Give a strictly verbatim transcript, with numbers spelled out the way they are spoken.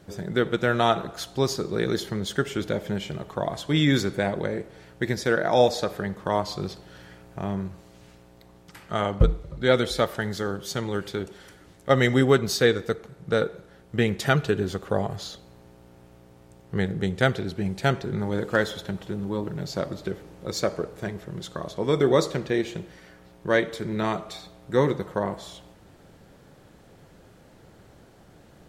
They're, but they're not explicitly, at least from the Scripture's definition, a cross. We use it that way. We consider all suffering crosses. Um, uh, but the other sufferings are similar to, I mean, we wouldn't say that the that being tempted is a cross. I mean, being tempted is being tempted in the way that Christ was tempted in the wilderness. That was diff- a separate thing from his cross. Although there was temptation, right, to not go to the cross.